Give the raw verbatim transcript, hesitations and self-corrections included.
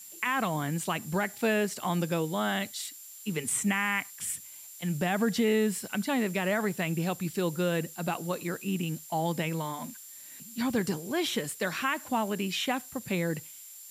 add-ons like breakfast, on-the-go lunch, even snacks and beverages. I'm telling you, they've got everything to help you feel good about what you're eating all day long. Y'all, they're delicious. They're high-quality, chef-prepared,